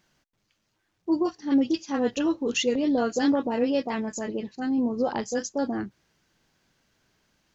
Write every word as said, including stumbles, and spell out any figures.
او گفت همگی توجه و هوشیاری لازم را برای در نظر گرفتن این موضوع از دست دادند.